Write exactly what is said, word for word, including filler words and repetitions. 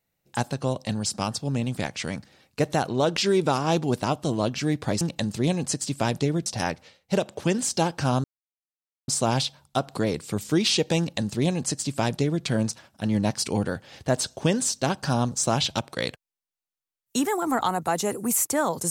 ethical, and responsible manufacturing. Get that luxury vibe without the luxury pricing and three sixty-five day return tag. Hit up quince.com slash upgrade for free shipping and three sixty-five day returns on your next order. That's quince.com slash upgrade. Even when we're on a budget, we still